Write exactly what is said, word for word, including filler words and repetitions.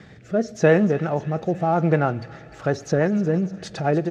Fresszellen werden auch Makrophagen genannt. Fresszellen sind Teile